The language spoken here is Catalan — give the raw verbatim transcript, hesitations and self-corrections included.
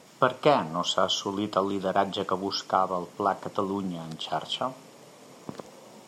Per què no s'ha assolit el lideratge que buscava el Pla Catalunya en xarxa?